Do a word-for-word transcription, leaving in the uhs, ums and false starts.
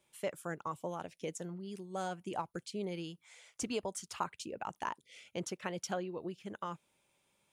fit for an awful lot of kids. And we love the opportunity to be able to talk to you about that and to kind of tell you what we can offer